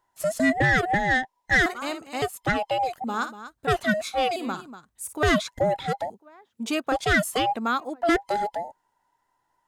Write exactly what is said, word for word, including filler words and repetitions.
સસારાના RMS ટાઇટેનિકમાં પ્રથમ શ્રેણીમાં squash court હતું, જે પચાસ સેન્ટમાં ઉપલબ્ધ હતું.